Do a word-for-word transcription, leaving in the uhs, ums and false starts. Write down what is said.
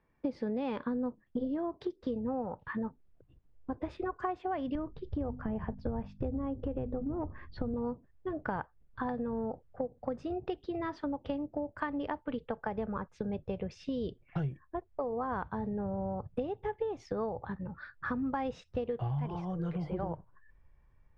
ですね。あの、医療機器の、あの、私の会社は医療機器を開発はしてないけれども、その、なんか、あの、こう個人的なその健康管理アプリとかでも集めてるし、はい。あとは、あの、データベースを、あの、販売してるたりすああ、るんなるほど。ですよ。